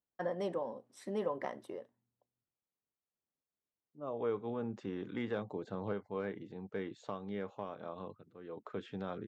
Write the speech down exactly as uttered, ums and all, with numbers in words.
的那种是那种感觉。那我有个问题，丽江古城会不会已经被商业化，然后很多游客去那里